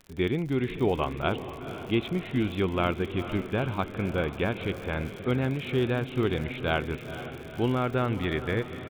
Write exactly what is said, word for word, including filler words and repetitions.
Derin görüşlü olanlar, geçmiş yüzyıllardaki Türkler hakkında gerçekten önemli şeyler söylemişlerdir. Bunlardan biri de